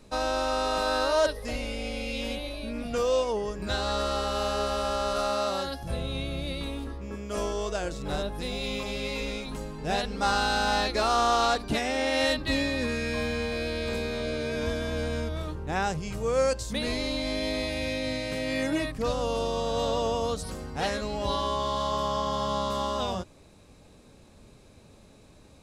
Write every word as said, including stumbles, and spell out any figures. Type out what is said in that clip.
Nothing, no, nothing, no, there's nothing that my God can do. Now he works miracles and wonders.